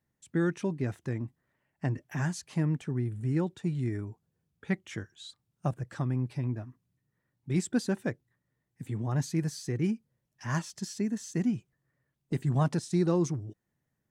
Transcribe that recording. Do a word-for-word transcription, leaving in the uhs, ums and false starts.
spiritual gifting, and ask Him to reveal to you pictures of the coming kingdom. Be specific. If you want to see the city, ask to see the city. If you want to see those